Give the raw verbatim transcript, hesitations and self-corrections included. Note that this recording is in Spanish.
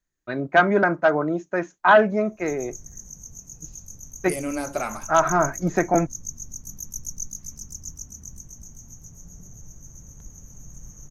En cambio, el antagonista es alguien que se... tiene una trama. Ajá, y se comp...